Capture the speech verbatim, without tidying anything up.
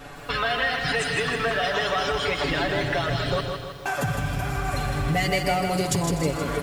मैंने अपने दिल में रहने वालों के जाने का मैंने कहा मुझे छोड़ दे।